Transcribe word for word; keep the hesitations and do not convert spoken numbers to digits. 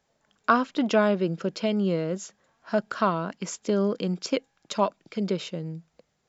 after driving for ten years her car is still in tip top condition